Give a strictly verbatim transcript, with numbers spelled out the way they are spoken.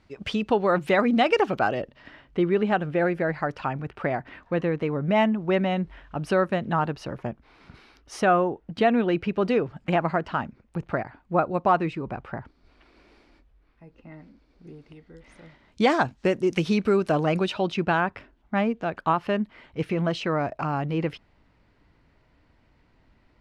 people were very negative about it. They really had a very, very hard time with prayer, whether they were men, women, observant, not observant. So generally people do. They have a hard time with prayer. What what bothers you about prayer? I can't read Hebrew, so. Yeah, the, the, the Hebrew, the language holds you back, right? Like often, if you, unless you're a, a native